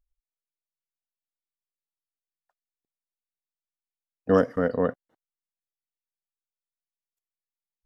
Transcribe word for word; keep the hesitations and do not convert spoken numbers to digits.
Ouais, ouais, ouais.